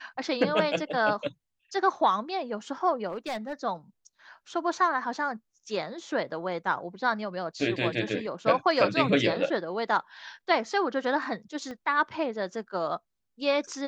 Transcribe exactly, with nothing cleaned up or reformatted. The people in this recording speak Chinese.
而且因为这个这个黄面有时候有一点那种说不上来，好像碱水的味道，我不知道你有没有吃过，就是有时候会有这种碱水的味道。对，所以我就觉得很就是搭配着这个椰汁